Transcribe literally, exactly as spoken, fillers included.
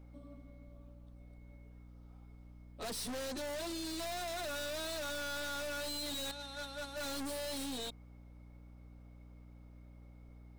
أشهد أن لا إله إلا